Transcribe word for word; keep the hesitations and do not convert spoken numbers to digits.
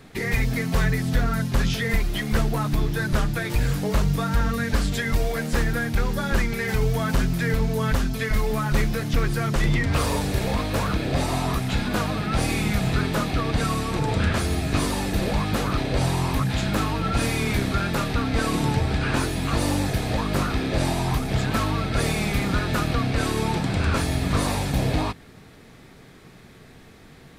Cake, and when it starts to shake, you know our voices are fake. Or a violinist too, and say that nobody knew what to do, what to do. I leave the choice up to you. No one would want to leave it up to you. No one would want to leave it up to you. No one would want to leave it up to you. No one.